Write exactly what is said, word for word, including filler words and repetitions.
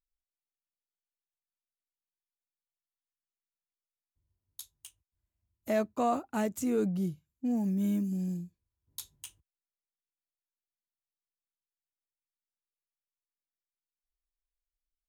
Ẹ̀kọ àti ògì wù mí mu.